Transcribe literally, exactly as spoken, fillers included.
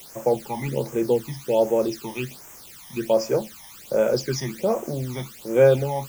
forme commune entre les dentistes pour avoir l'historique des patients. Euh, est-ce que c'est le cas ou vous êtes vraiment